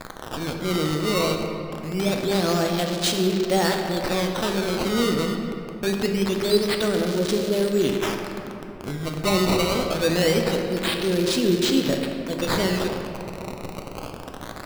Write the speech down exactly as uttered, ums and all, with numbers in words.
Right now I have achieved that which all commoners need, and to be the greatest honor within their reach. I have done so at an age at which very few achieve it, at the sense of